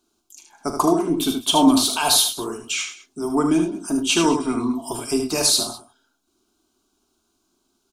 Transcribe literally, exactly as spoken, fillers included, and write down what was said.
According to Thomas Asbridge, the women and children of Edessa